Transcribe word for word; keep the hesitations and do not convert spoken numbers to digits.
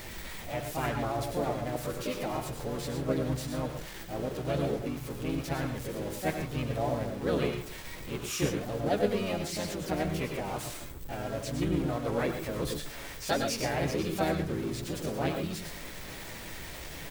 at five miles per hour. Now for kickoff, of course, everybody wants to know uh, what the weather will be for game time, if it will affect the game at all, and really, it should. eleven a.m. Central Time kickoff. Uh, that's noon on the right coast. Sunny skies, eighty-five degrees, just a light east